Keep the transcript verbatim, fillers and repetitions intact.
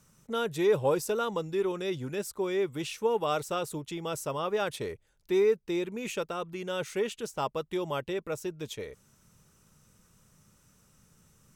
ના જે હોયસલા મંદિરોને યુનેસ્કોએ વિશ્વ વારસા સૂચિમાં સમાવ્યા છે, તે તેરમી શતાબ્દિના શ્રેષ્ઠ સ્થાપત્યો માટે પ્રસિદ્ધ છે.